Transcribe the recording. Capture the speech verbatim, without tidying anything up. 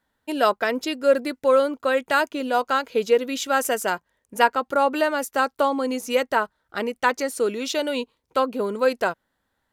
लोकांची गर्दी पळोवन कळटा की लोकांक हेजेर विश्वास आसा, जाका प्रोब्लम आसता तो मनीस येता आनी ताचें सोल्युशनूय तो घेवन वयता.